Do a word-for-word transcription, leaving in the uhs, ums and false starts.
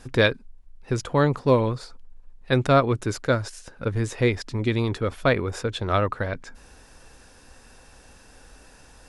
looked at his torn clothes and thought with disgust of his haste in getting into a fight with such an autocrat.